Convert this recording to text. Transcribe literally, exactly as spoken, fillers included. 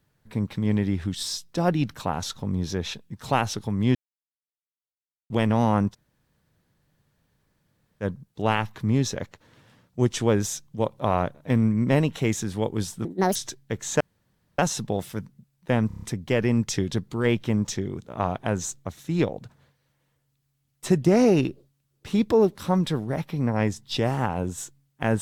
community who studied classical music, classical music went on that black music, which was what, uh, in many cases, what was the most accessible for them to get into, to break into uh, as a field. Today, people have come to recognize jazz as